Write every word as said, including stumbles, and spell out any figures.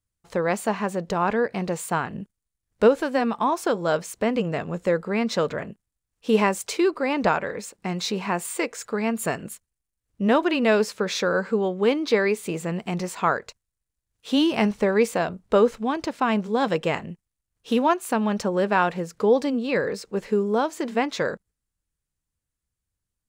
Theresa has a daughter and a son. Both of them also love spending them with their grandchildren. He has two granddaughters, and she has six grandsons. Nobody knows for sure who will win Jerry's season and his heart. He and Theresa both want to find love again. He wants someone to live out his golden years with who loves adventure.